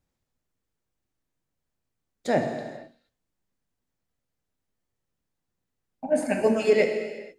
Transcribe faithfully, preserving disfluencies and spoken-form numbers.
Certo. Ma questo è come dire,